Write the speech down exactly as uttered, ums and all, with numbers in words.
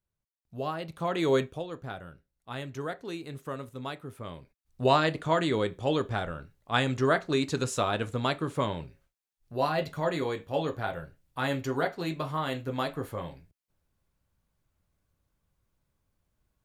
Wide cardioid polar pattern. I am directly in front of the microphone. Wide cardioid polar pattern. I am directly to the side of the microphone. Wide cardioid polar pattern. I am directly behind the microphone.